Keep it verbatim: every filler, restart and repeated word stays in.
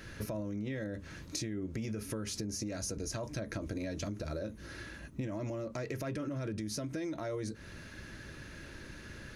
The following year, to be the first in C S at this health tech company, I jumped at it. You know, I'm one of, I, if I don't know how to do something, I always...